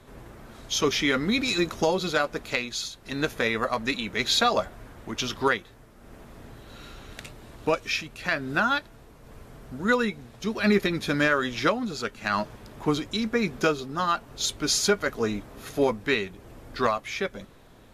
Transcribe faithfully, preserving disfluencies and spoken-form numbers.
So she immediately closes out the case in the favor of the eBay seller, which is great. But she cannot really do anything to Mary Jones's account because eBay does not specifically forbid drop shipping.